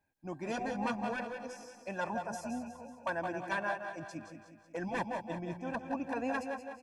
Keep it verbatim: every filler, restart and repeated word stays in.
Nos queremos más muertes en la Ruta cinco Panamericana en Chile. El M O P, el Ministerio de Obras Públicas, debe